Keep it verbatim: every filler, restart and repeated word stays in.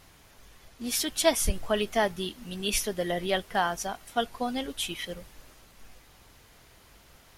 Gli successe in qualità di "Ministro della Real Casa" Falcone Lucifero.